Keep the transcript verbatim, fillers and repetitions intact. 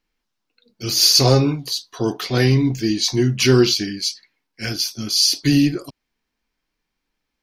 The Suns proclaimed these new jerseys as the Speed of